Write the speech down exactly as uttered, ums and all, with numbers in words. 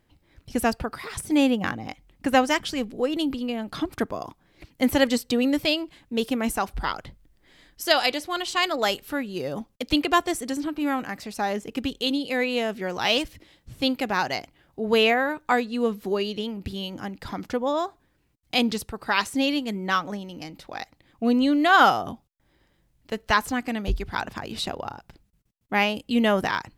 because I was procrastinating on it, because I was actually avoiding being uncomfortable instead of just doing the thing, making myself proud. So I just want to shine a light for you. Think about this. It doesn't have to be around exercise. It could be any area of your life. Think about it. Where are you avoiding being uncomfortable and just procrastinating and not leaning into it when you know that that's not going to make you proud of how you show up, right? You know that.